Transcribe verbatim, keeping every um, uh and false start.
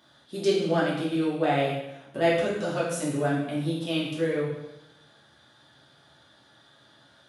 He didn't want to give you away, but I put the hooks into him and he came through.